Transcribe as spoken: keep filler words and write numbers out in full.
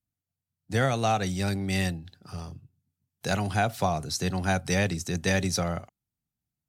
there are a lot of young men um, that don't have fathers. They don't have daddies. Their daddies are